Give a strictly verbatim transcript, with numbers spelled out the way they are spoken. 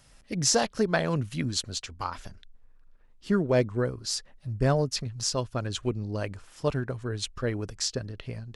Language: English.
Exactly my own views, Mister Boffin." Here Wag rose, and balancing himself on his wooden leg, fluttered over his prey with extended hand.